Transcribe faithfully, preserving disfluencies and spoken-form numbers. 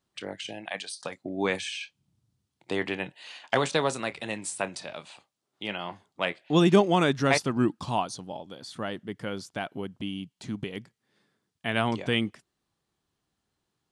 direction. I just like wish they didn't. I wish there wasn't like an incentive, you know, like. Well, they don't want to address I, the root cause of all this, right? Because that would be too big, and I don't yeah. think